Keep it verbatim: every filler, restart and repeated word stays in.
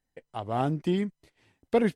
avanti, per